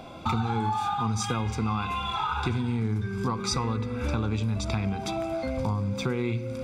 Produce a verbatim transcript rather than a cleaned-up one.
A move on Estelle tonight, giving you rock solid television entertainment on three.